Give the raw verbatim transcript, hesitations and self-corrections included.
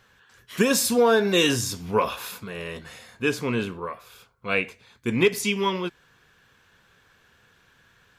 This one is rough, man. This one is rough. Like, the Nipsey one was